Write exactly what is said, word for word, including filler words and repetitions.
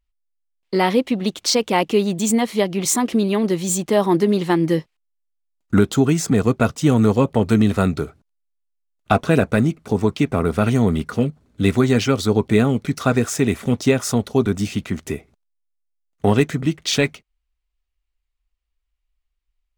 La République tchèque a accueilli dix-neuf virgule cinq millions de visiteurs en deux mille vingt-deux. Le tourisme est reparti en Europe en deux mille vingt-deux. Après la panique provoquée par le variant Omicron, les voyageurs européens ont pu traverser les frontières sans trop de difficultés. En République tchèque,